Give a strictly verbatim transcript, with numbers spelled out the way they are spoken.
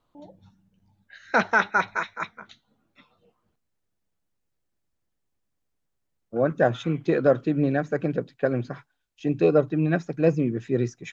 هو انت عشان تقدر تبني نفسك، انت بتتكلم صح، عشان تقدر تبني نفسك لازم يبقى في ريسك